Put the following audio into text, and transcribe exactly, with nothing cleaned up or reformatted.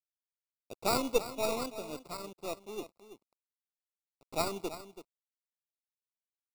A time to plant and a time to uproot. A time to